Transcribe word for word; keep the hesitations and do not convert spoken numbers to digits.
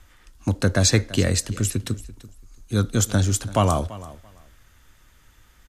Mutta tätä sekkiä ei sitten pystytty jostain syystä palauttamaan.